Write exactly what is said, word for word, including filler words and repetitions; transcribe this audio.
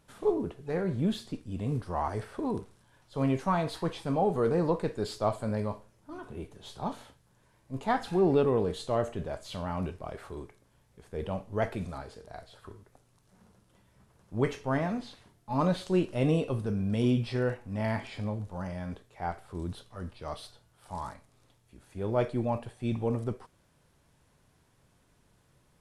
food. They're used to eating dry food. So when you try and switch them over, they look at this stuff and they go, I'm not going to eat this stuff. And cats will literally starve to death surrounded by food if they don't recognize it as food. Which brands? Honestly, any of the major national brand cat foods are just fine. If you feel like you want to feed one of the